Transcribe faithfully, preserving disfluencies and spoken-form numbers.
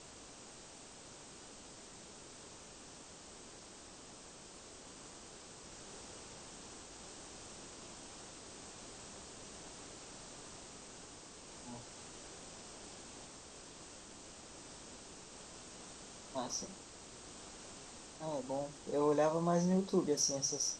Ah, sim. Ah, é bom. Eu olhava mais no YouTube, assim, essas